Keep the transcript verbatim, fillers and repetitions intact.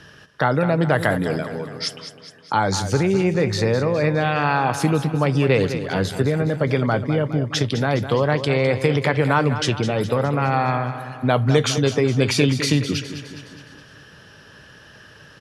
Καλό να μην τα κάνει όλα μόνος του. Ας βρει, δεν ξέρω, ένα φίλο του που μαγειρεύει. Ας βρει έναν επαγγελματία που ξεκινάει τώρα και θέλει κάποιον άλλον που ξεκινάει τώρα να, να μπλέξουν την εξέλιξή τους.